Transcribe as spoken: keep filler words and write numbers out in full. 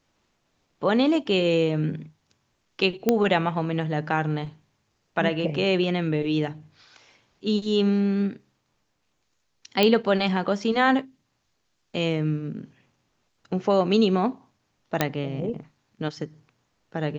Ponele que, que cubra más o menos la carne para que Ok. quede bien embebida. Y mm, ahí lo pones a cocinar, em, un fuego mínimo para que Ok. no se, para que